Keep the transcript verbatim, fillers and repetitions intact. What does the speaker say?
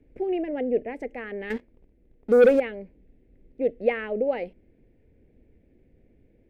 พรุ่งนี้เป็นวันหยุดราชการนะดูหรือยังหยุดยาวด้วย